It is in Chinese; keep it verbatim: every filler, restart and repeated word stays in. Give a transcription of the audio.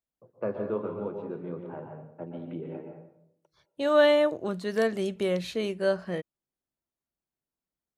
但是都很默契的没有谈谈离别。因为我觉得离别是一个很